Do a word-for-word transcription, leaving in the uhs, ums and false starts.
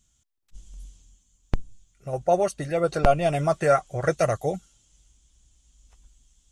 Lauzpabost hilabete lanean ematea horretarako?